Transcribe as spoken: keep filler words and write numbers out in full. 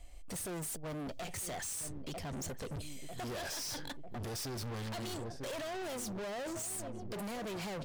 This is when excess becomes a thing. Yes. This is when... I mean, it always was, but now they have